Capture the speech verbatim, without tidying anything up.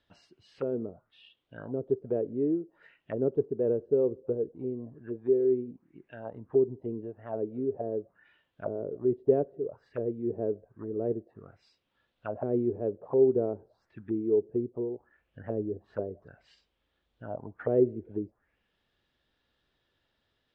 so much, uh, not just about you and not just about ourselves, but in the very uh, important things of how you have uh, reached out to us, how you have related to us, and how you have called us to be your people, and how you have saved us. Uh, we praise you for these